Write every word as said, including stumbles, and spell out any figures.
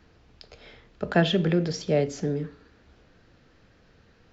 покажи блюда с яйцами